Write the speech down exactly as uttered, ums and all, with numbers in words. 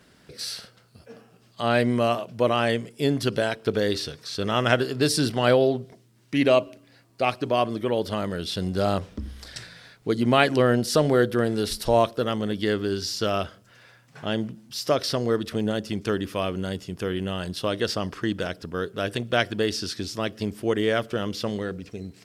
I'm, uh, but I'm into back to basics, and I'm. Had, this is my old beat up Doctor Bob and the Good Old Timers, and uh, what you might learn somewhere during this talk that I'm going to give is uh, I'm stuck somewhere between nineteen thirty-five and nineteen thirty-nine, so I guess I'm pre back to birth. I think back to basics is nineteen forty after. I'm somewhere between